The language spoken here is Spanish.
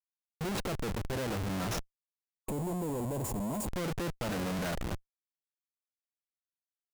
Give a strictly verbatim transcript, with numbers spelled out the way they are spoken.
busca proteger a los demás, queriendo volverse más fuerte para lograrlo.